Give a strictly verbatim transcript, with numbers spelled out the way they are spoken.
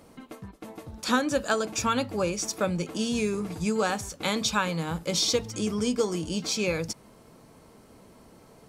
Tons of electronic waste from the E U, U S, and China is shipped illegally each year